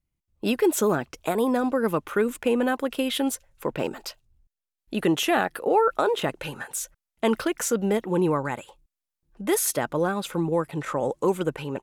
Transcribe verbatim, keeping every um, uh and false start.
You can select any number of approved payment applications for payment. You can check or uncheck payments and click Submit when you are ready. This step allows for more control over the payment